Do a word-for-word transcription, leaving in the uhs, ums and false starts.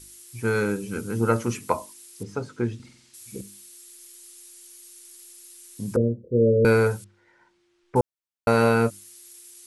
Je je je la touche pas. C'est ça ce que je dis. Je donc heu, pour, heu